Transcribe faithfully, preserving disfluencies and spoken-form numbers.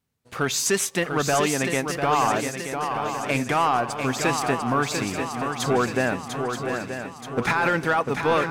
persistent, persistent rebellion against God, against God and God's and persistent God's mercy, persistent mercy toward them. Toward them. The pattern throughout the book